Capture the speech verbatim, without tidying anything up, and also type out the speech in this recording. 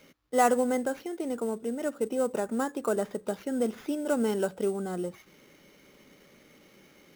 La argumentación tiene como primer objetivo pragmático la aceptación del síndrome en los tribunales.